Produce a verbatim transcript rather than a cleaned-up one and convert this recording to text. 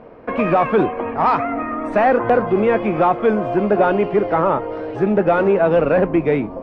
की गाफिल, हाँ सैर कर दुनिया की गाफिल, जिंदगानी फिर कहाँ, जिंदगानी अगर रह भी गई